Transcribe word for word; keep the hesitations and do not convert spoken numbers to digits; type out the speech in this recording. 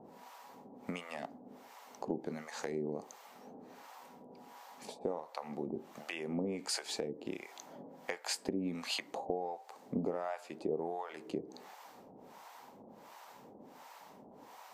меня, Крупина Михаила. Все там будет, би эм икс всякие, экстрим, хип-хоп, граффити, ролики.